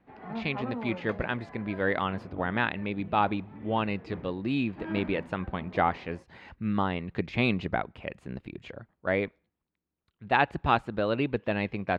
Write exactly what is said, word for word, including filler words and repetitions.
change in the future, but I'm just going to be very honest with where I'm at. And maybe Bobby wanted to believe that maybe at some point Josh's mind could change about kids in the future, right? That's a possibility, but then I think that's